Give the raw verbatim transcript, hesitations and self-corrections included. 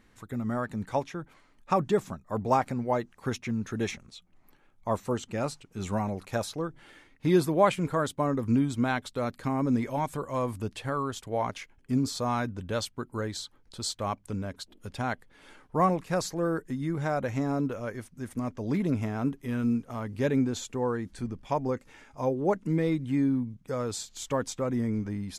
African-American culture? How different are black and white Christian traditions? Our first guest is Ronald Kessler. He is the Washington correspondent of Newsmax dot com and the author of The Terrorist Watch: Inside the Desperate Race to Stop the Next Attack. Ronald Kessler, you had a hand, uh, if if not the leading hand, in uh, getting this story to the public. Uh, what made you uh, start studying the